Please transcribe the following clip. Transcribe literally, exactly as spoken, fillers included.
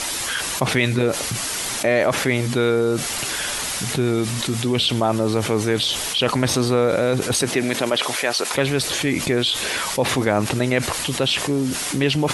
ao fim de é ao fim de, de, de duas semanas a fazeres, já começas a, a, a sentir muita mais confiança, porque às vezes tu ficas ofegante, nem é porque tu estás mesmo